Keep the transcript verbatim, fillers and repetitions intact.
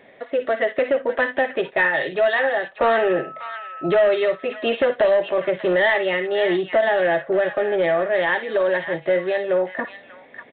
Sí, pues es que se ocupa practicar. Yo la verdad con yo yo ficticio todo porque sí me daría miedito la verdad jugar con dinero real y luego la gente es bien loca.